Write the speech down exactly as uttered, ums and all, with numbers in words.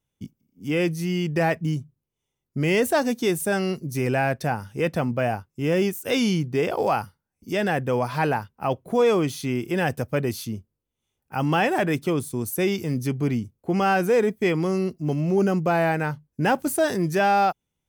ya ji daɗi. Me yasa kake son jelata? Ya tambaya. Ya yi tsayi da yawa, yana da wahala, a koyaushe ina tafe da shi. Amma yana da kyau sosai, in ji biri, kuma zai rufe min mummunan bayana. Na fi son in ja